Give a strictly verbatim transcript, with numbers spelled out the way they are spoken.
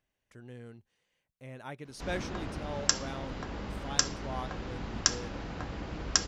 afternoon, and I could especially tell around five o'clock when we did